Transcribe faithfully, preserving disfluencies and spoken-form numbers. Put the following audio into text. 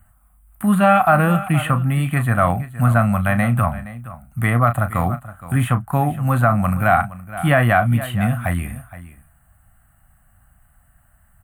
पूजा आरो ऋषभनि गेजेराव मोजां मोनलायनाय दं। बे बाथ्राखौ ऋषभखौ मोजां मोनग्रा कियाया मिथिनो हायो।